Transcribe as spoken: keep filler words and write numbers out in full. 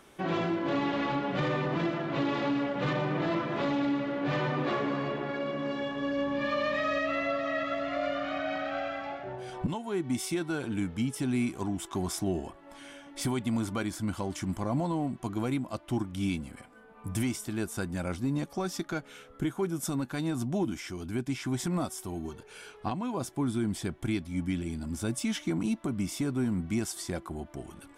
Новая беседа любителей русского слова. Сегодня мы с Борисом Михайловичем Парамоновым поговорим о Тургеневе. двести лет со дня рождения классика приходится на конец будущего, две тысячи восемнадцатого года, а мы воспользуемся предюбилейным затишьем и побеседуем без всякого повода.